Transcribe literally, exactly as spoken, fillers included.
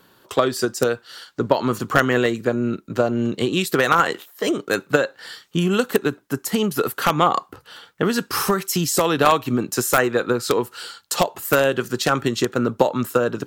closer to the bottom of the Premier League than than it used to be. And I think that, that you look at the, the teams that have come up, there is a pretty solid argument to say that the sort of top third of the Championship and the bottom third of the